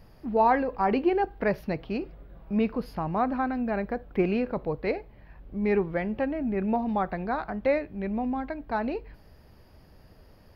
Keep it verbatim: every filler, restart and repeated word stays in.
వాళ్ళు అడిగిన ప్రశ్నకి మీకు సమాధానం గనక తెలియకపోతే మీరు వెంటనే నిర్మోహమాటంగా, అంటే నిర్మోహమాటం కానీ